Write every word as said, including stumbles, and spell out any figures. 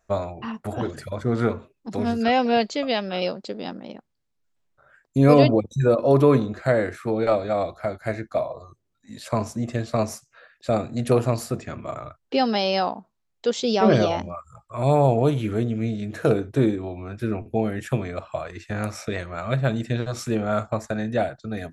嗯，不会有调车这种东西嗯，没有没有，这边没有，这边没有。因为我就我记得欧洲已经开始说要要开开始搞上四一天上四上一周上四天吧，并没有，都是并谣言。没有吗？哦，我以为你们已经特对我们这种工人这么友好，一天上四天班。我想一天上四天班放三天假，真的也